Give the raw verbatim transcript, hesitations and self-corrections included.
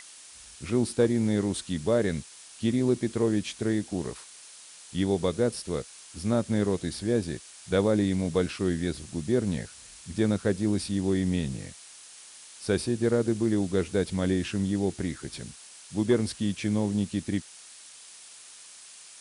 жил старинный русский барин Кирилл Петрович Троекуров. Его богатство, знатный род и связи давали ему большой вес в губерниях, где находилось его имение. Соседи рады были угождать малейшим его прихотям. Губернские чиновники три